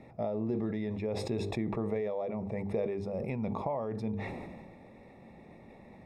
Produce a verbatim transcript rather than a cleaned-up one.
uh, liberty and justice to prevail. I don't think that is uh, in the cards. And